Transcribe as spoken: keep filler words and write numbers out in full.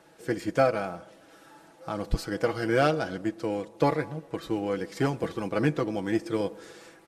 Felicitar a, a nuestro secretario general, a Víctor Torres, ¿no?, por su elección, por su nombramiento como ministro